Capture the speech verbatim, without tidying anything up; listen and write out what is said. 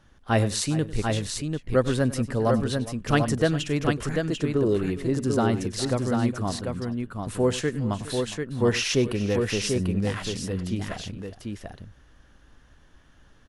I have seen a picture, I have seen a picture representing Columbus, representing trying to demonstrate trying the practicability of his design to discover a new continent before certain monks were shaking their fists and gnashing their teeth at him.